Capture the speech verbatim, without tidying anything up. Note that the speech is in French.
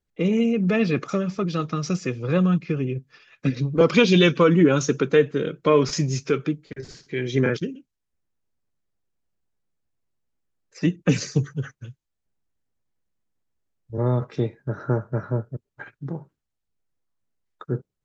Eh ben, c'est la première fois que j'entends ça, c'est vraiment curieux. Mais après, je l'ai pas lu, hein, c'est peut-être euh, pas aussi dystopique que ce que j'imagine. Si. Ah, ok. Bon, écoute.